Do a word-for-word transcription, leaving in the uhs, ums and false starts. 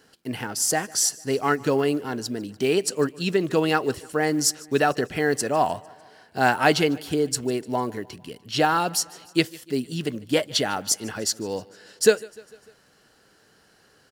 and have sex. They aren't going on as many dates or even going out with friends without their parents at all. Uh, iGen kids wait longer to get jobs, if they even get jobs in high school. So